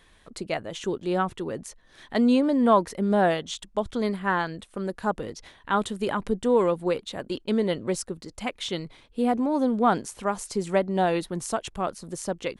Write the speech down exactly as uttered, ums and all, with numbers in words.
together shortly afterwards, and Newman Noggs emerged, bottle in hand, from the cupboard, out of the upper door of which, at the imminent risk of detection, he had more than once thrust his red nose when such parts of the subject